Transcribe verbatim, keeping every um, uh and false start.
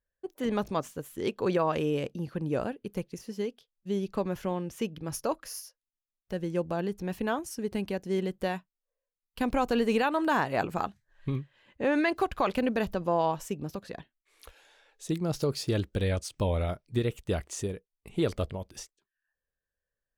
i matematisk statistik och jag är ingenjör i teknisk fysik. Vi kommer från Sigma Stocks där vi jobbar lite med finans, så vi tänker att vi lite kan prata lite grann om det här i alla fall. Mm. Men kort Carl, kan du berätta vad Sigma Stocks gör? Sigma Stocks hjälper dig att spara direkt i aktier helt automatiskt.